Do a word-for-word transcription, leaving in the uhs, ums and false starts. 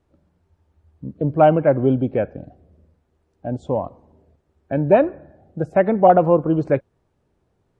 employment at will भी कहते हैं, and so on. And then the second part of our previous lecture